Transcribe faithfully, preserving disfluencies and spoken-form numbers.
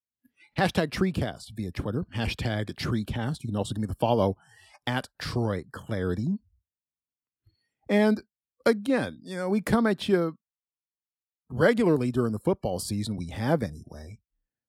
Hashtag TreeCast via Twitter. Hashtag TreeCast. You can also give me the follow at Troy Clarity. And again, you know, we come at you regularly during the football season. We have anyway.